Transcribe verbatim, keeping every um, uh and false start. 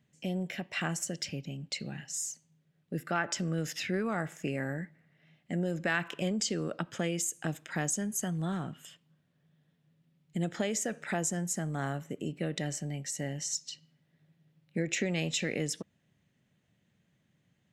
incapacitating to us. We've got to move through our fear and move back into a place of presence and love. In a place of presence and love, the ego doesn't exist. Your true nature is